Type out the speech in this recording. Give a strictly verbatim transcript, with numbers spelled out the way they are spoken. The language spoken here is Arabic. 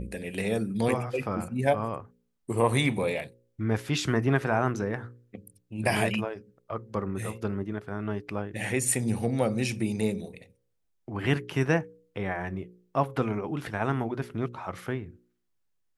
جدا، اللي هي النايت لايف تحفة فيها اه. رهيبة يعني. مفيش مدينة في العالم زيها. ده النايت حقيقي. لايف أكبر من أفضل مدينة في العالم نايت لايف. تحس ان هما مش بيناموا يعني. وغير كده يعني أفضل العقول في العالم موجودة في نيويورك حرفيا.